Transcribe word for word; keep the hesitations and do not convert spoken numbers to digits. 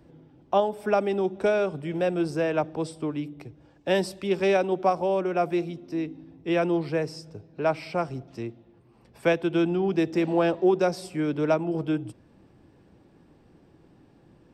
Enflammez nos cœurs du même zèle apostolique, inspirez à nos paroles la vérité et à nos gestes la charité. Faites de nous des témoins audacieux de l'amour de Dieu.